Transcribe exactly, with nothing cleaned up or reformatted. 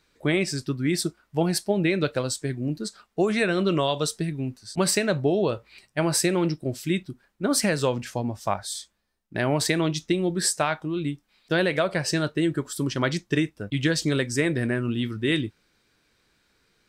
sequências e tudo isso vão respondendo aquelas perguntas ou gerando novas perguntas. Uma cena boa é uma cena onde o conflito não se resolve de forma fácil, né? É uma cena onde tem um obstáculo ali. Então é legal que a cena tenha o que eu costumo chamar de treta. E o Justin Alexander, né, no livro dele,